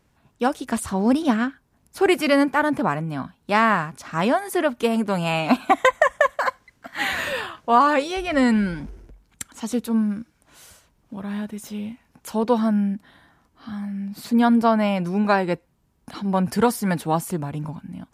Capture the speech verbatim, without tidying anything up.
여기가 서울이야. 소리 지르는 딸한테 말했네요. 야, 자연스럽게 행동해. 와, 이 얘기는 사실 좀 뭐라 해야 되지? 저도 한, 한 수년 전에 누군가에게 한번 들었으면 좋았을 말인 것 같네요.